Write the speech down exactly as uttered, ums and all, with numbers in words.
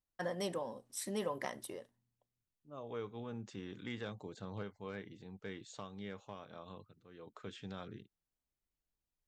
的那种是那种感觉。那我有个问题，丽江古城会不会已经被商业化，然后很多游客去那里？